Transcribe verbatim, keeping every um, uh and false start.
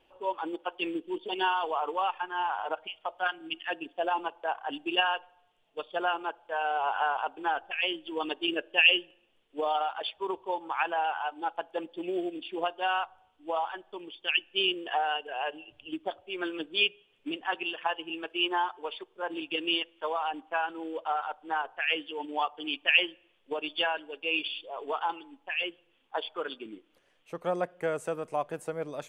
أن نقدم نفوسنا وأرواحنا رخيصة من أجل سلامة البلاد وسلامة أبناء تعز ومدينة تعز، وأشكركم على ما قدمتموه من شهداء، وأنتم مستعدين لتقديم المزيد من أجل هذه المدينة. وشكرا للجميع سواء كانوا أبناء تعز ومواطني تعز ورجال وجيش وأمن تعز. أشكر الجميع. شكرا لك سيادة العقيد سمير الأشبر.